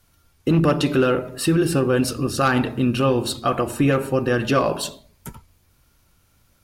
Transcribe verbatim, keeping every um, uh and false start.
In particular, civil servants resigned in droves out of fear for their jobs.